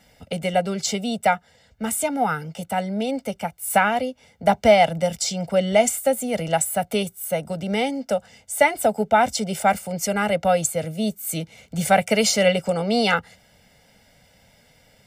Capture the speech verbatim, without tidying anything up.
e della dolce vita, ma siamo anche talmente cazzari da perderci in quell'estasi, rilassatezza e godimento senza occuparci di far funzionare poi i servizi, di far crescere l'economia.